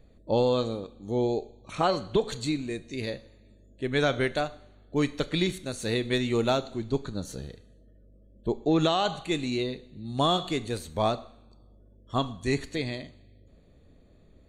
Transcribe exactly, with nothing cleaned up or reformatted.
और वो हर दुख झील लेती है कि मेरा बेटा कोई तकलीफ़ न सहे, मेरी औलाद कोई दुख न सहे। तो औलाद के लिए माँ के जज्बात हम देखते हैं